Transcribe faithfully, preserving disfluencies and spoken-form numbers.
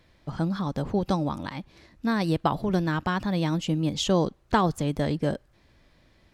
有很好的互动往来，那也保护了拿巴他的羊群免受盗贼的一个